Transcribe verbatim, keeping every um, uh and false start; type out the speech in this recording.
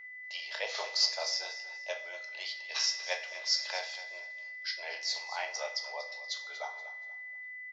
Die Rettungskasse ermöglicht es Rettungskräften, schnell zum Einsatzort zu gelangen.